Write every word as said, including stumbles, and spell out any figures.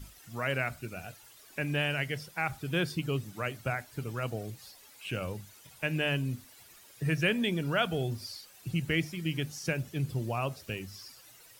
right after that. And then I guess after this, he goes right back to the Rebels show. And then his ending in Rebels, he basically gets sent into wild space